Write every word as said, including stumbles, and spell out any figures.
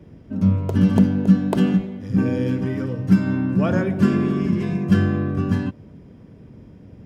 El río Guadalquivir